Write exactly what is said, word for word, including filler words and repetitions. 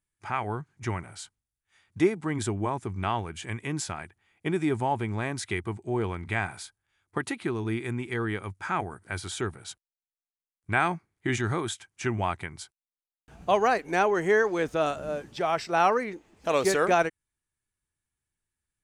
Power, join us. Dave brings a wealth of knowledge and insight into the evolving landscape of oil and gas, particularly in the area of power as a service. Now, here's your host, Jim Watkins. All right, now we're here with uh, uh, Josh Lowry. Hello, Get, sir. Got it.